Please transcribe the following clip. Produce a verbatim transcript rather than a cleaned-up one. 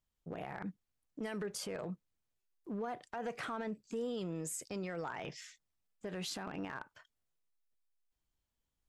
where? Number two, what are the common themes in your life that are showing up?